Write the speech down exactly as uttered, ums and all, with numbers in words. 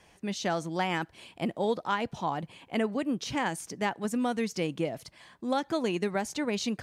Michelle's lamp, an old iPod, and a wooden chest that was a Mother's Day gift. Luckily, the restoration